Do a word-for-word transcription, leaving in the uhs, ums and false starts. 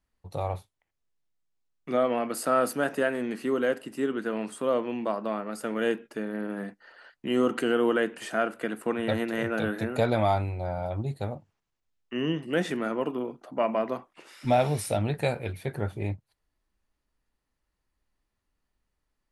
وتعرف. لا، ما بس انا سمعت يعني ان في ولايات كتير بتبقى مفصولة بين بعضها، يعني مثلا ولاية آه، نيويورك غير ولاية مش عارف كاليفورنيا، انت بت... هنا هنا انت غير هنا. بتتكلم عن امريكا بقى. امم ماشي، ما هي برضه تبع بعضها. ما بص، امريكا الفكره في ايه؟